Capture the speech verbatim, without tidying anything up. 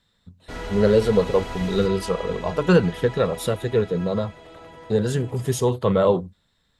ان انا لازم اضربهم، ان انا لازم. اعتقد ان الفكره نفسها فكره ان انا ان لازم يكون في سلطه معاهم.